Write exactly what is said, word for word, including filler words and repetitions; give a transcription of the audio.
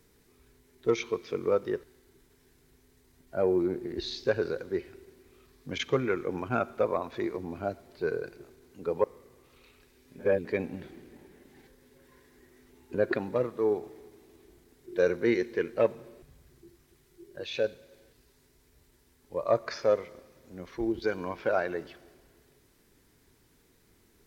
تشخط في الواد أو يستهزأ بها. مش كل الأمهات طبعا، في أمهات جبار، لكن لكن برضو تربية الأب أشد وأكثر نفوذا وفاعلية.